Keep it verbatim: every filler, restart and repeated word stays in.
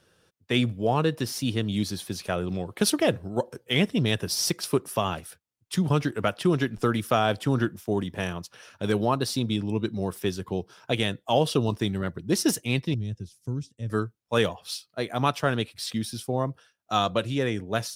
they wanted to see him use his physicality a little more. Because again, Anthony Mantha is six foot five, two hundred, about two thirty-five, two forty pounds. Uh, they wanted to see him be a little bit more physical. Again, also one thing to remember, this is Anthony Mantha's first ever playoffs. I, I'm not trying to make excuses for him, uh, but he had a less